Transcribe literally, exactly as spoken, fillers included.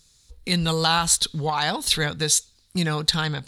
in the last while throughout this, you know, time of